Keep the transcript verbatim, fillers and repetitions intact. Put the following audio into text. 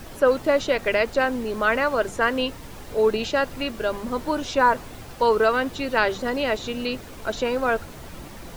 चौथ्या शेंकड्याच्या निमाण्या वर्सांनी ओडिशांतली ब्रह्मपूर शार पौरवांची राजधानी आशिल्ली अशेंय वळख